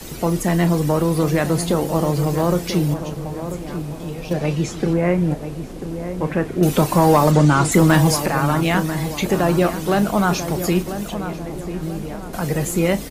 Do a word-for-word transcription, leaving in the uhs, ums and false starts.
policajného zboru so žiadosťou o rozhovor, či tiež registruje počet útokov alebo násilného správania, či teda ide len o náš pocit agresie.